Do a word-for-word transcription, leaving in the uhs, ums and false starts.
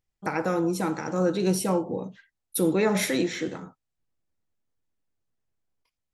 达到你想达到的这个效果，总归要试一试的。